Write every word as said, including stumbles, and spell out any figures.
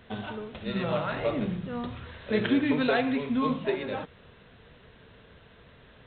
Nee, nee, nein. Ja. Der Krügel will eigentlich nur...